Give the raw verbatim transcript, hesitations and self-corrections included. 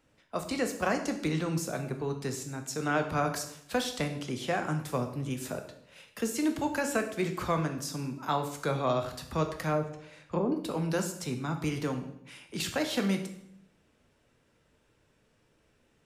auf die das breite Bildungsangebot des Nationalparks verständliche Antworten liefert. Christine Brucker sagt willkommen zum Aufgehorcht-Podcast rund um das Thema Bildung. Ich spreche mit